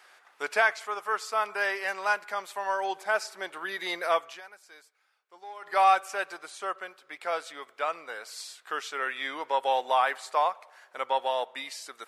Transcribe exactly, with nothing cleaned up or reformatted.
The text for the first Sunday in Lent comes from our Old Testament reading of Genesis. The Lord God said to the serpent, "Because you have done this, cursed are you above all livestock and above all beasts of the